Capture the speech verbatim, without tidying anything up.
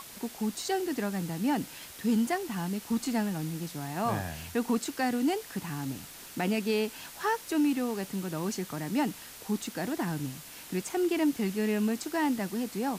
그리고 고추장도 들어간다면 된장 다음에 고추장을 넣는 게 좋아요. 네. 그리고 고춧가루는 그 다음에. 만약에 화학조미료 같은 거 넣으실 거라면 고춧가루 다음에. 그리고 참기름, 들기름을 추가한다고 해도요.